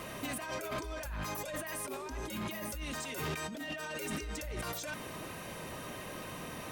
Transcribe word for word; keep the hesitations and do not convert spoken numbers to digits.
quiser procurar, pois é só aqui que existe melhores D Js.